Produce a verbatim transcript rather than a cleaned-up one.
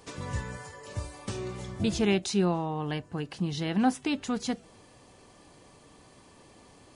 Biće reči o lepoj književnosti, čuće